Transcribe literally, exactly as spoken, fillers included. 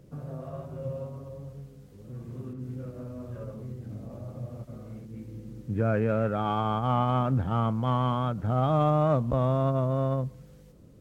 Jai Radha Madhav